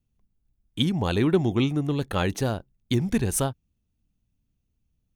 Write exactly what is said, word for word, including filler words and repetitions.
ഈ മലയുടെ മുകളിൽ നിന്നുള്ള കാഴ്ച എന്ത് രസാ.